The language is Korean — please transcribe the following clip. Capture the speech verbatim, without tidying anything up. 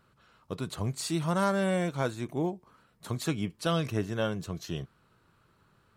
어떤 정치 현안을 가지고 정치적 입장을 개진하는 정치인.